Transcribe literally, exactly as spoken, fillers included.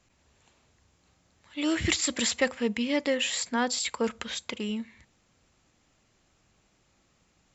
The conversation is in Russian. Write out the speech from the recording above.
люберцы проспект победы шестнадцать корпус три